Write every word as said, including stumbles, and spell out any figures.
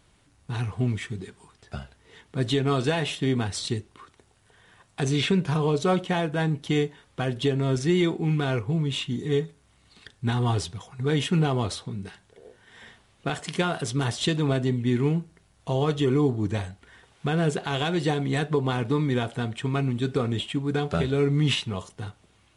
مرحوم شده بود بله. و جنازهش توی مسجد بود. از ایشون تقاضا کردن که بر جنازه اون مرحوم شیعه نماز بخونه و ایشون نماز خوندن. وقتی که از مسجد اومدیم بیرون آقا جلو بودن، من از عقب جمعیت با مردم میرفتم چون من اونجا دانشجو بودم، خیلی رو میشناختم.